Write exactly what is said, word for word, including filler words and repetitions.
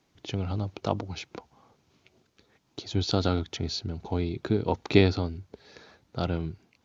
자격증을 하나 따보고 싶어. 기술사 자격증 있으면 거의 그 업계에선 나름